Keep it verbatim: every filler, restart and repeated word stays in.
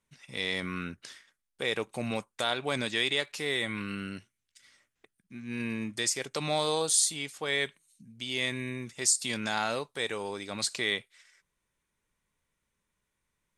Em, pero como tal, bueno, yo diría que mm, mm, de cierto modo sí fue bien gestionado, pero digamos que